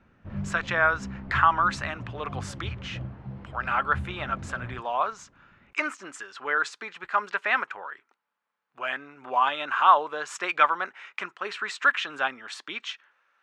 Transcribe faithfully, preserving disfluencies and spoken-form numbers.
such as commerce and political speech, pornography and obscenity laws, instances where speech becomes defamatory, when, why, and how the state government can place restrictions on your speech,